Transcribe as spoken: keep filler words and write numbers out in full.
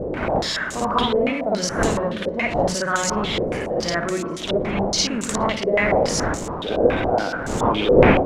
While calling on the scope of protecting society, the debris is taking two protected areas.